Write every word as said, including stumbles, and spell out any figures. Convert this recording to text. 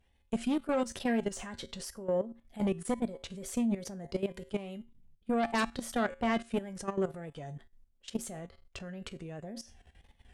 If you girls carry this hatchet to school and exhibit it to the seniors on the day of the game, you are apt to start bad feelings all over again," she said, turning to the others.